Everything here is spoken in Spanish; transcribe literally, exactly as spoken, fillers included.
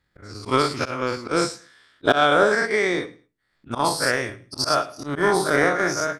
Pues, la verdad la verdad es que, no sé, o sea, me gustaría pensar